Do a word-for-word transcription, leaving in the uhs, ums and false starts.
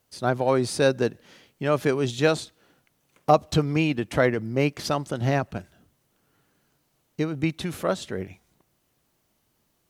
And I've always said that, you know, if it was just up to me to try to make something happen, it would be too frustrating.